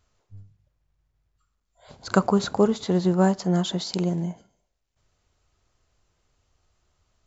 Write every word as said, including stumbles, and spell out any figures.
с какой скоростью развивается наша вселенная